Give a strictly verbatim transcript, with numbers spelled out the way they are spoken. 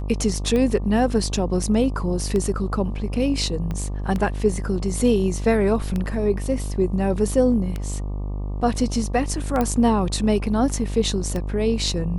It is true that nervous troubles may cause physical complications, and that physical disease very often coexists with nervous illness. But it is better for us now to make an artificial separation